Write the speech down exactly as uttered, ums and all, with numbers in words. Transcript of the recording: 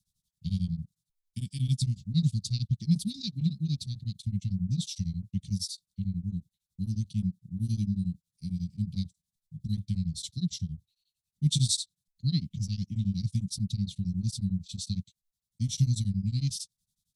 Um, and, and it's a wonderful topic, and it's one that we don't really talk about too much on this show because you know we're we're looking really more at an in-depth breakdown of scripture, which is great because I you know I think sometimes for the listener it's just like these shows are nice